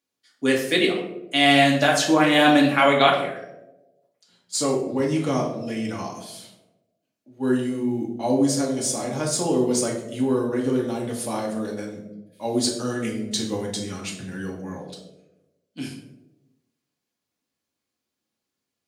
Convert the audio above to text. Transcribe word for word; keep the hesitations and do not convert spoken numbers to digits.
with video. And that's who I am and how I got here. So when you got laid off, were you always having a side hustle, or was like you were a regular nine to fiver and then always earning to go into the entrepreneurial world?